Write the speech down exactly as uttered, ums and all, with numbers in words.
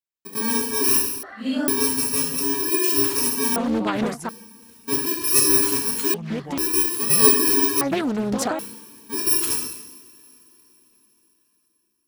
हुनुहुन्छ।